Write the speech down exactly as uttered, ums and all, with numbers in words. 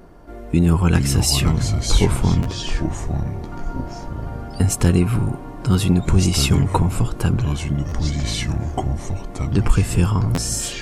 une relaxation, une relaxation profonde. profonde. Installez-vous dans une position confortable, dans une position confortable, de préférence